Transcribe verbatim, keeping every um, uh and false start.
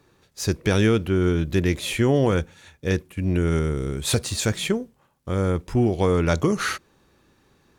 cette période d'élection est une satisfaction pour la gauche.